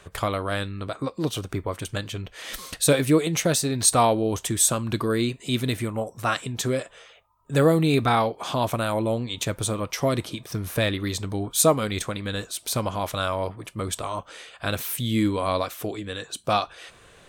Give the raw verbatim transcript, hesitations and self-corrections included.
Kylo Ren, about lots of the people I've just mentioned. So if you're interested in Star Wars to some degree, even if you're not that into it, they're only about half an hour long each episode. I try to keep them fairly reasonable. Some only twenty minutes, some are half an hour, which most are, and a few are like forty minutes. But